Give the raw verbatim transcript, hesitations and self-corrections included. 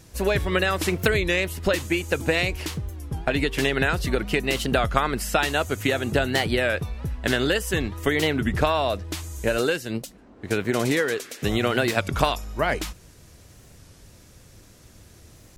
It's away from announcing three names to play Beat the Bank. How do you get your name announced? You go to kid nation dot com and sign up if you haven't done that yet. And then listen for your name to be called. You got to listen, because if you don't hear it, then you don't know you have to call. Right.